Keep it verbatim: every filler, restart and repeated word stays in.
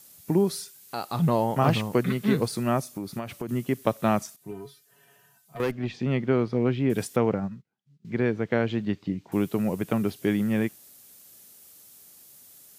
plus. A ano, máš ano. podniky osmnáct plus, máš podniky patnáct plus, ale když si někdo založí restaurant, kde zakáže děti kvůli tomu, aby tam dospělí měli